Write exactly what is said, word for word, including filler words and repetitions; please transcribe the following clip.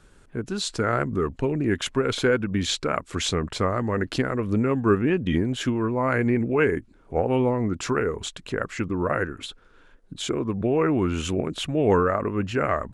At this time, the Pony Express had to be stopped for some time on account of the number of Indians who were lying in wait all along the trails to capture the riders, and so the boy was once more out of a job.